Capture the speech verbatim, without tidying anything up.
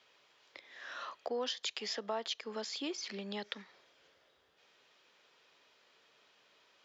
Кошечки, собачки у вас есть или нету?